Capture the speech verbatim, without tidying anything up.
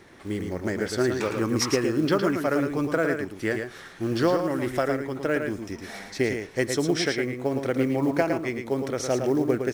Mimmo, ormai i personaggi li ho mischiati, un giorno li farò incontrare tutti, eh? un giorno li farò incontrare tutti. C'è Enzo Muscia che incontra Mimmo Lucano, che incontra Salvo Lupo, il